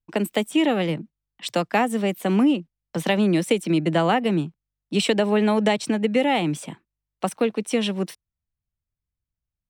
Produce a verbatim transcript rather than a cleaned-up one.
констатировали, что, оказывается, мы, по сравнению с этими бедолагами, еще довольно удачно добираемся, поскольку те живут в